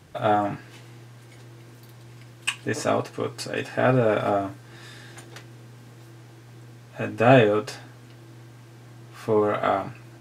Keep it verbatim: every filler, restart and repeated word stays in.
um, this output. It had a, a, a diode for um,